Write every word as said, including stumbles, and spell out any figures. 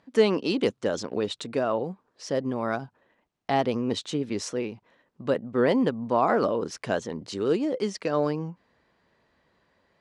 "Thing Edith doesn't wish to go," said Nora, adding mischievously, "but Brenda Barlow's cousin Julia is going."